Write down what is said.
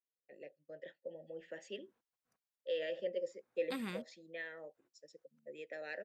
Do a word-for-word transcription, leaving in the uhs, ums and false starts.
la que encontrás como muy fácil. Eh, hay gente que, se, que les Ujú. cocina o que se hace como una dieta bar,